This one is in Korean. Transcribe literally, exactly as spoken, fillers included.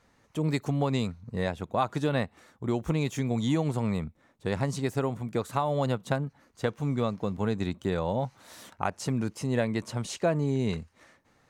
쫑디 굿모닝 예 하셨고 아 그전에 우리 오프닝의 주인공 이용성님 저희 한식의 새로운 품격 사홍원 협찬 제품 교환권 보내드릴게요. 아침 루틴이란 게 참 시간이